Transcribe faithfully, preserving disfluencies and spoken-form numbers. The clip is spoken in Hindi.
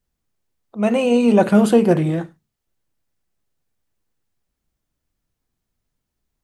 मैंने यही लखनऊ से ही करी है।